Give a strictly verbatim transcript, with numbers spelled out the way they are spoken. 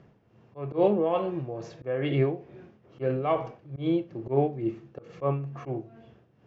Although Ron was very ill, he allowed me to go with the film crew.